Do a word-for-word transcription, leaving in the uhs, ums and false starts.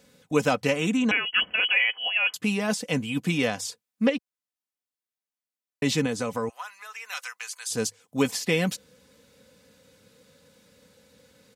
with up to eighty-nine U S P S and U P S. Make vision as over one million other businesses with Stamps.